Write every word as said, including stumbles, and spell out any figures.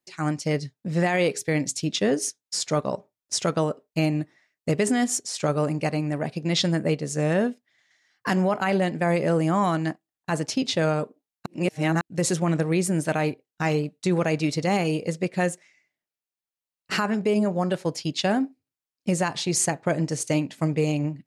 talented, very experienced teachers struggle, struggle in their business, struggle in getting the recognition that they deserve. And what I learned very early on as a teacher, this is one of the reasons that I, I do what I do today, is because having being a wonderful teacher is actually separate and distinct from being